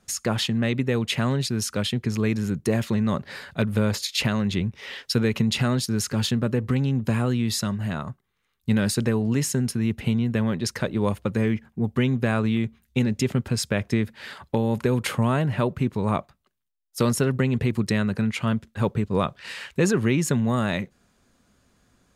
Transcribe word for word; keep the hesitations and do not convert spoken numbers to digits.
discussion. Maybe they will challenge the discussion, because leaders are definitely not adverse to challenging. So they can challenge the discussion, but they're bringing value somehow. You know, so they'll listen to the opinion. They won't just cut you off, but they will bring value in a different perspective, or they'll try and help people up. So instead of bringing people down, they're going to try and help people up. There's a reason why